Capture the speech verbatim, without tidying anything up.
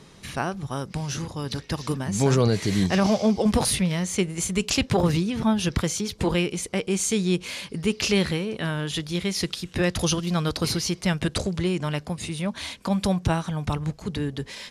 Favre. Bonjour, docteur Gomas. Bonjour Nathalie. Alors on, on poursuit, hein. c'est, c'est des clés pour vivre, hein, je précise, pour e- essayer d'éclairer, euh, je dirais, ce qui peut être aujourd'hui dans notre société un peu troublée et dans la confusion. Quand on parle, on parle beaucoup de, de,